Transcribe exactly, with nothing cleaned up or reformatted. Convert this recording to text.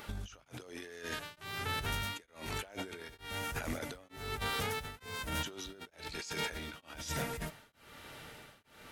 شهدای گرانقدر همدان جزو برجسته ترین ها هستند.